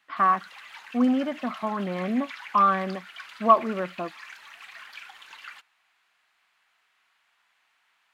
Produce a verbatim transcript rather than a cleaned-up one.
pack, we needed to hone in on what we were focused on.